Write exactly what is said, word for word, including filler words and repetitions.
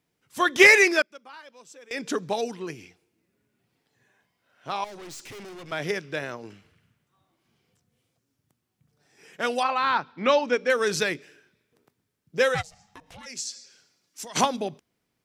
Forgetting that the Bible said, enter boldly. I always came in with my head down. And while I know that there is a, there is a place for humble